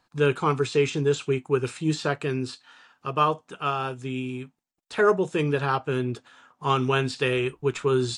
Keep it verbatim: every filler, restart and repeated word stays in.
the conversation this week with a few seconds about uh, the terrible thing that happened on Wednesday, which was